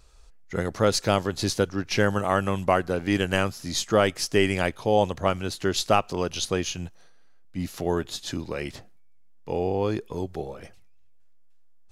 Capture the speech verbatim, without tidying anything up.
During a press conference, Histadrut Chairman Arnon Bar-David announced the strike, stating, "I call on the Prime Minister, stop the legislation before it's too late." Boy, oh boy.